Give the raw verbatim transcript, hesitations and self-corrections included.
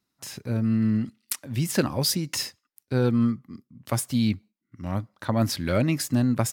ähm, wie es denn aussieht, ähm, was die, ja, kann man es Learnings nennen, was